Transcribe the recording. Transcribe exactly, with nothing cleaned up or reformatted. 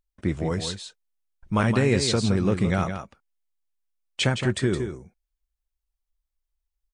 Happy voice. My day is suddenly looking up. Chapter two.